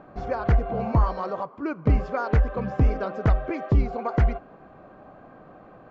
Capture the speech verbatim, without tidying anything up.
Je vais arrêter pour maman, le rap le bis, je vais arrêter comme Zidane, c'est ta bêtise, on va éviter.